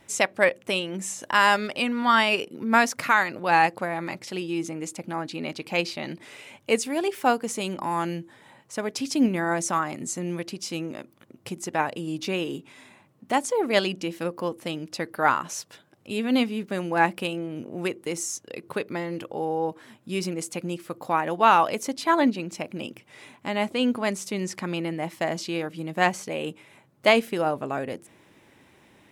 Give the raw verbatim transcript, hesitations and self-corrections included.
separate things. Um, in my most current work, where I'm actually using this technology in education, it's really focusing on, so we're teaching neuroscience and we're teaching kids about E E G. That's a really difficult thing to grasp. Even if you've been working with this equipment or using this technique for quite a while, it's a challenging technique. And I think when students come in in their first year of university, they feel overloaded.